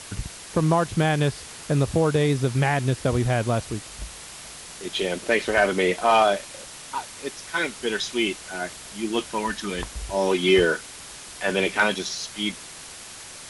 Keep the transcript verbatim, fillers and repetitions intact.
from March Madness and the four days of madness that we've had last week. Hey, Jim. Thanks for having me. Uh, it's kind of bittersweet. Uh, you look forward to it all year, and then it kind of just speed